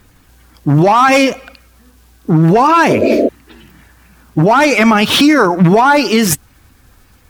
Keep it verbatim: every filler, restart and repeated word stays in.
Why? Why? Why am I here? Why is